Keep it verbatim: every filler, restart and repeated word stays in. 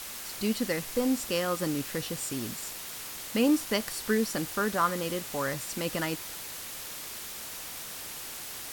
due to their thin scales and nutritious seeds. Maine's thick spruce and fir-dominated forests make an ideal